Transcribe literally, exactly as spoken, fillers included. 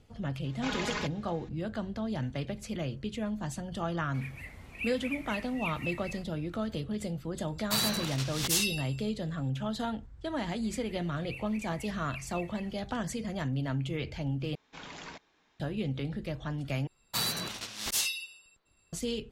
同埋其他組織警告，如果咁多人被逼撤離，必將發生災難。美國總統拜登話，美國正在與該地區政府就加沙嘅人道主義危機進行磋商，因為喺以色列嘅猛烈轟炸之下，受困嘅巴勒斯坦人面臨住停電、水源短缺嘅困境。